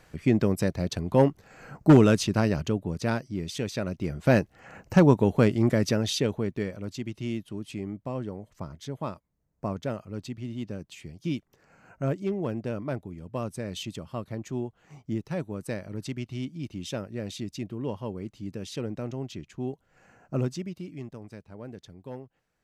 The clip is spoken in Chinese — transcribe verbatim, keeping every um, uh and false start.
运动在台成功，鼓舞了其他亚洲国家也设下了典范。泰国国会应该将社会对 L G B T 族群包容法制化，保障 L G B T 的权益。而英文的曼谷邮报在十九号刊出以泰国在 L G B T 议题上仍然是进度落后为题的社论当中指出， L G B T 运动在台湾的成功